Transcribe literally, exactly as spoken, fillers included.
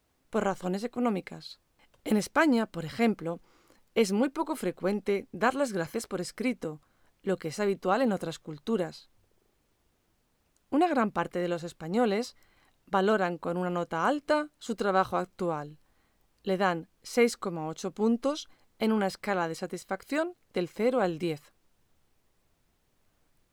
por razones económicas. En España, por ejemplo, es muy poco frecuente dar las gracias por escrito, lo que es habitual en otras culturas. Una gran parte de los españoles valoran con una nota alta su trabajo actual. Le dan seis coma ocho puntos en una escala de satisfacción del cero al diez.